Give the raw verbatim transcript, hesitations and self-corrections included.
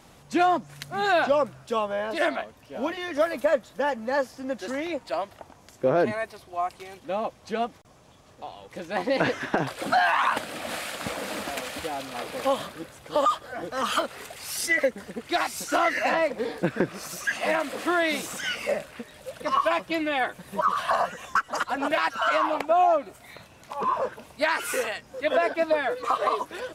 Jump! Uh, jump, dumbass. Damn it. Oh, what are you trying to catch? That nest in the just tree? Jump. Go ahead. Can't I just walk in? No, jump. Uh-oh, because that is... Oh, God, Michael. Oh, oh, shit. Got something. Damn tree. Get back in there. I'm not in the mood. Yes. Get back in there.